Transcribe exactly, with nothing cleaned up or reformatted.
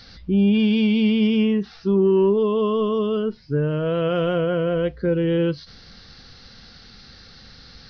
Iisuse Christ.